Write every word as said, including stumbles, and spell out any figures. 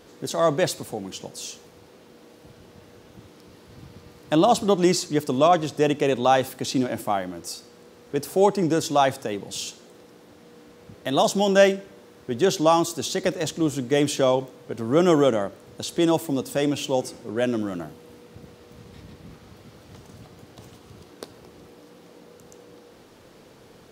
These are our best performing slots. And last but not least, we have the largest dedicated live casino environment with fourteen Dutch live tables. And last Monday, we just launched the second exclusive game show with Runner Runner, a spin-off from that famous slot, Random Runner.